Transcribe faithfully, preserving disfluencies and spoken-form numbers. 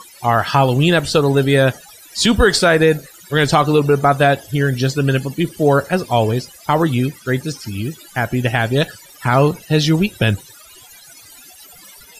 our Halloween episode, Olivia. Super excited. We're going to talk a little bit about that here in just a minute. But before, as always, how are you? Great to see you. Happy to have you. How has your week been?